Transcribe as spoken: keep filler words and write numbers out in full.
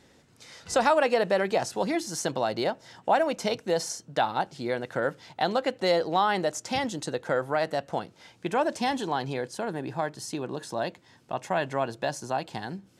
So how would I get a better guess? Well, here's a simple idea. Why don't we take this dot here in the curve and look at the line that's tangent to the curve right at that point. If you draw the tangent line here, it's sort of maybe hard to see what it looks like, but I'll try to draw it as best as I can.